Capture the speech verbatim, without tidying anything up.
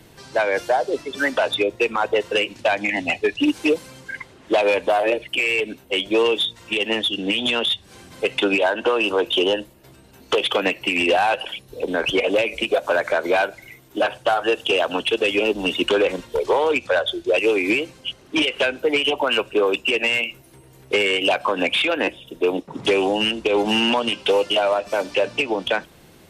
La verdad es que es una invasión de más de treinta años en ese sitio. La verdad es que ellos tienen sus niños estudiando y requieren pues conectividad, energía eléctrica para cargar las tablets que a muchos de ellos el municipio les entregó y para su diario vivir, y está en peligro con lo que hoy tiene eh, las conexiones de un, de un de un monitor ya bastante antiguo, un